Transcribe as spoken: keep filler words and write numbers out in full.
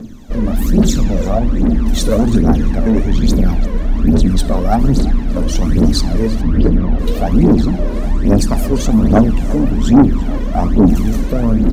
uma força moral extraordinária. Acabei de registrar nas minhas palavras, para sua relação a ele, famílias, né? Esta força moral que conduziu à conduta